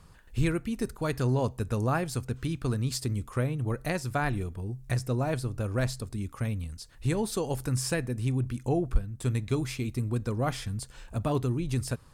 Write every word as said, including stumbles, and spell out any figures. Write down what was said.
He repeated quite a lot that the lives of the people in eastern Ukraine were as valuable as the lives of the rest of the Ukrainians. He also often said that he would be open to negotiating with the Russians about the regions